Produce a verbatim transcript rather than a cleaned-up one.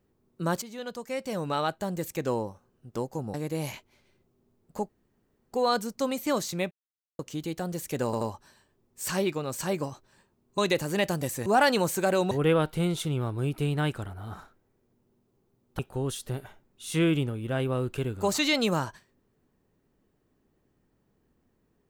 街中の時計店を回ったんですけど、どこもおかげで、こ、ここはずっと店を閉めっと聞いていたんですけど、最後の最後、おいで尋ねたんです。藁にもすがる思い。俺は店主には向いていないからな。こうして修理の依頼は受けるが、ご主人には